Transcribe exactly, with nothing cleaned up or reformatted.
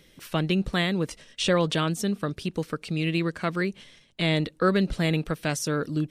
funding plan with Cheryl Johnson from People for Community Recovery and urban planning professor Lou